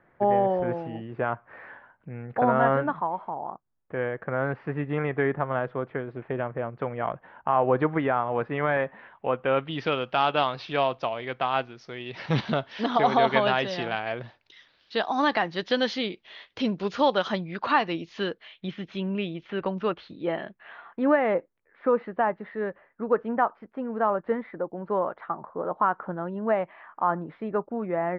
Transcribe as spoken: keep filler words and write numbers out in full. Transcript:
这边实习一下。嗯，可哦，那真的能好好啊。对，可能实习经历对于他们来说确实是非常非常重要的啊。我就不一样了，我是因为我得毕设的搭档需要找一个搭子，所以所以我就跟哦，他一这样。起来了。这样哦，那感觉真的是挺不错的，很愉快的一次一次经历，一次工作体验。因为说实在，就是如果进到进入到了真实的工作场合的话，可能因为啊、你是一个雇员，